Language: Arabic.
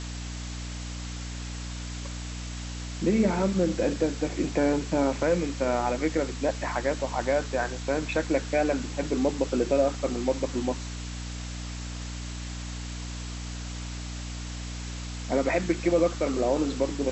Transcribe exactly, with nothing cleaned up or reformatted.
ليه يا عم؟ انت انت انت انت انت فاهم؟ انت على فكره بتنقي حاجات وحاجات، يعني فاهم؟ شكلك فعلا بتحب المطبخ الايطالي اكتر من المطبخ المصري. انا بحب الكبد اكتر من القوانص برضو.